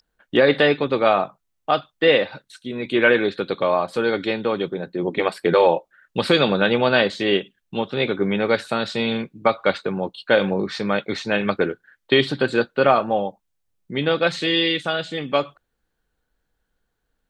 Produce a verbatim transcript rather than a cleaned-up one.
やりたいことがあって突き抜けられる人とかは、それが原動力になって動けますけど、もうそういうのも何もないし、もうとにかく見逃し三振ばっかしても機会も失い、失いまくるっていう人たちだったら、もう見逃し三振ばっ